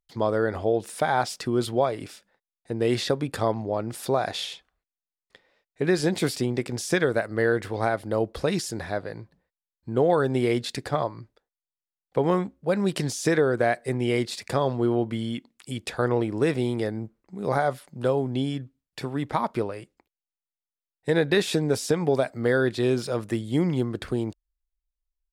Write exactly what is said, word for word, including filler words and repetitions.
mother and hold fast to his wife, and they shall become one flesh. It is interesting to consider that marriage will have no place in heaven, nor in the age to come. But when, when we consider that in the age to come we will be eternally living and we'll have no need to repopulate. In addition, the symbol that marriage is of the union between